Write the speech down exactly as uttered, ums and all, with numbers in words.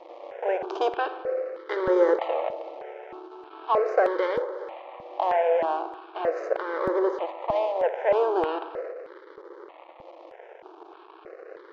We keep it and we add to it. On Sunday, I, uh, as our organist was playing the prelude,